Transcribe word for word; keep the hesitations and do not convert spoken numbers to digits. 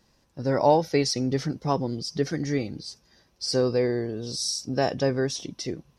They're all facing different problems, different dreams, so there's that diversity too.